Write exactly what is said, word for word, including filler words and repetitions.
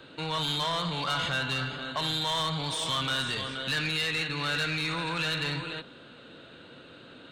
والله أحد الله الصمد لم يلد ولم يولد